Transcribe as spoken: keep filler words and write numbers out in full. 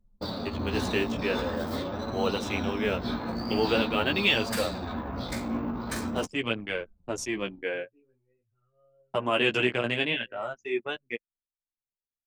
Stage मुझे stage पे आ रहा है, वो वाला सीन हो गया। तो वो गा- गाना नहीं है उसका, हंसी बन गए, हंसी बन गए, हमारी अधूरी कहानी का नहीं है, हंसी बन गए।